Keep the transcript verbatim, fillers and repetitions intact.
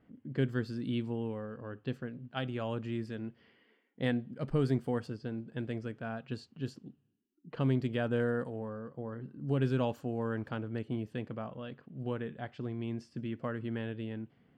good versus evil or or different ideologies and and opposing forces and, and things like that. Just just coming together, or or what is it all for, and kind of making you think about like what it actually means to be a part of humanity and